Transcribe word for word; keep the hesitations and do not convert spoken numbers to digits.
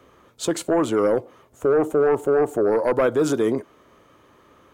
six four zero, four four four four or by visiting